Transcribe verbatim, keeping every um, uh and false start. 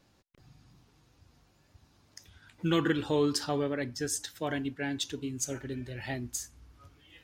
No drill holes, however, exist for any branch to be inserted in their hands.